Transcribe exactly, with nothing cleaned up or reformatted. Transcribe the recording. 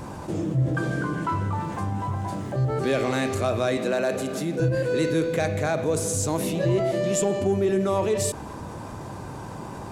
Berlin travaille de la latitude, les deux cacas bossent sans filet, ils ont paumé le nord et le sud.